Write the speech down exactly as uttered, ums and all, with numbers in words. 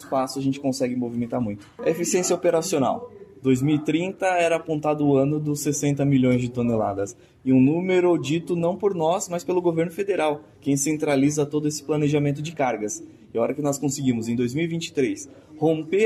espaço a gente consegue movimentar muito. Eficiência operacional. dois mil e trinta era apontado o ano dos sessenta milhões de toneladas. E um número dito não por nós, mas pelo governo federal, quem centraliza todo esse planejamento de cargas. E a hora que nós conseguimos, em dois mil e vinte e três, romper